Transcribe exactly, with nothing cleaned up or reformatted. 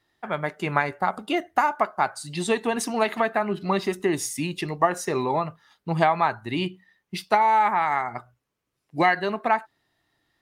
Ah, mas queimar etapa? Que etapa, cara? dezoito anos esse moleque vai estar no Manchester City, no Barcelona, no Real Madrid. Está guardando pra...